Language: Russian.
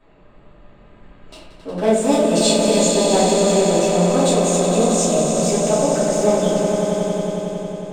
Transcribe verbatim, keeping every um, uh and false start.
В газете четыреста пятый вывод закончился день семь после того, как завидел.